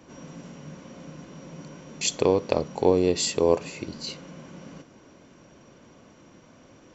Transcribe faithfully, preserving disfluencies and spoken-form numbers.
что такое серфить